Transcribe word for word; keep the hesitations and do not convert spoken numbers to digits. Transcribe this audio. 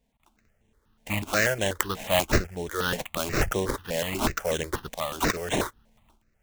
The environmental effects of motorized bicycles vary according to the power source.